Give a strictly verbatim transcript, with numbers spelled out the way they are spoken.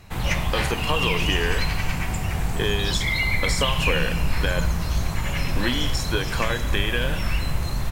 of the puzzle here is a software that reads the card data